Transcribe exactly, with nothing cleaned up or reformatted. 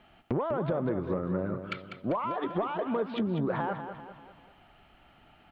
Why don't y'all niggas learn, man? Why, why must you have